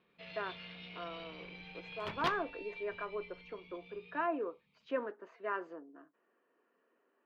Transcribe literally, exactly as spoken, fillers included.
Да, э, слова, если я кого-то в чём-то упрекаю, с чем это связано?